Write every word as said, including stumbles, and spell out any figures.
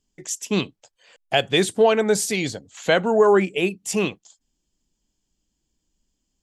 sixteenth. At this point in the season, February eighteenth,